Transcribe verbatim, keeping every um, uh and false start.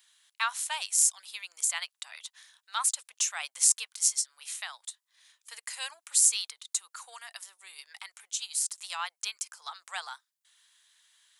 Our face, on hearing this anecdote, must have betrayed the scepticism we felt, for the Colonel proceeded to a corner of the room and produced the identical umbrella.